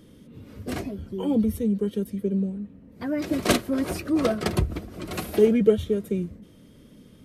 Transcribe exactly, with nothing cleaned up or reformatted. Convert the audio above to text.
Thank you. I won't be saying you brush your teeth in the morning. I brush your teeth for school. Baby, brush your teeth.